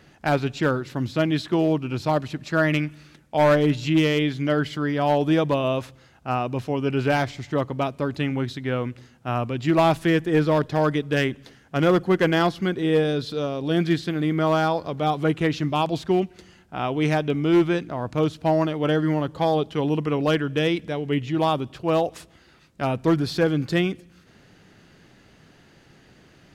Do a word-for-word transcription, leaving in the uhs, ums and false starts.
as a church, from Sunday school to discipleship training, R As, G As, nursery, all the above, uh, before the disaster struck about thirteen weeks ago. Uh, but July fifth is our target date. Another quick announcement is uh, Lindsay sent an email out about Vacation Bible School. Uh, we had to move it or postpone it, whatever you want to call it, to a little bit of a later date. That will be July the twelfth uh, through the seventeenth.